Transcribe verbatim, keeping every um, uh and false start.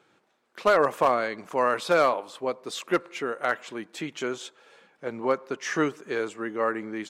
clarifying for ourselves what the Scripture actually teaches and what the truth is regarding these